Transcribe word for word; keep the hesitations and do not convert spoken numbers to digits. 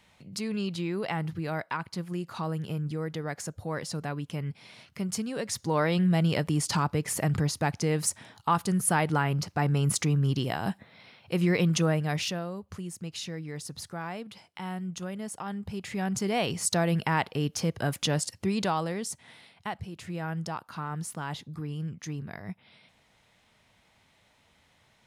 do need you, and we are actively calling in your direct support so that we can continue exploring many of these topics and perspectives often sidelined by mainstream media. If you're enjoying our show, please make sure you're subscribed and join us on Patreon today, starting at a tip of just three dollars at patreon.com slash green dreamer.